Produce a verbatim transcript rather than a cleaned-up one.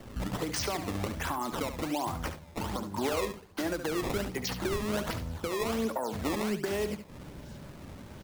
Take something from concept to launch. From growth, innovation, experience, failing, or winning big,